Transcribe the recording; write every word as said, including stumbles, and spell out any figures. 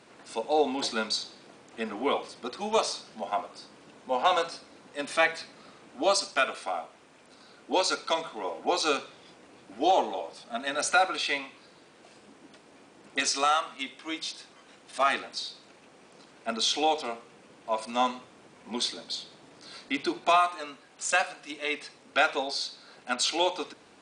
for all Muslims in the world. But who was Muhammad? Muhammad, in fact, was a pedophile, was a conqueror, was a warlord, and in establishing Islam, he preached violence and the slaughter of non-Muslims. He took part in seventy-eight battles and slaughtered